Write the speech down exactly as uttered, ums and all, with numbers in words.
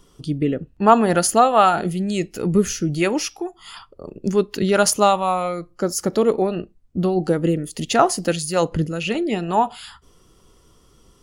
гибели. Мама Ярослава винит бывшую девушку, вот Ярослава, с которой он долгое время встречался, даже сделал предложение, но